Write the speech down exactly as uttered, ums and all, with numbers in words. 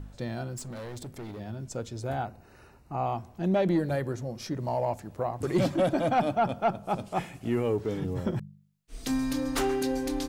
in and some areas to feed in and such as that. Uh, and maybe your neighbors won't shoot them all off your property. You hope anyway.